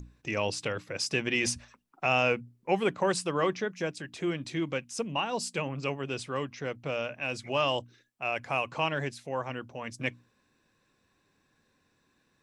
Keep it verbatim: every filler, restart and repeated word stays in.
the All-Star festivities. Uh, over the course of the road trip, Jets are two and two, but some milestones over this road trip uh, as well. Uh, Kyle Connor hits four hundred points. Nick